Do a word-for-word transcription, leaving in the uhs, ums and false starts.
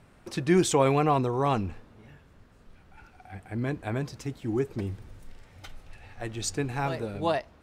to do, so I went on the run. Yeah. I, I meant I meant to take you with me. I just didn't have what, the... What?